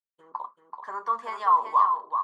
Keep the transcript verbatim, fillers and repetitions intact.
英国，英国可能冬天要往往